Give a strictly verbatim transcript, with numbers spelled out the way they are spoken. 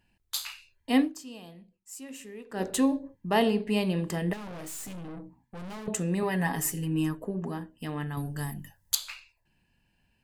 M T N sio shirika tu bali pia ni mtandao wa simu unaotumiwa na asilimia kubwa ya Wana-Uganda.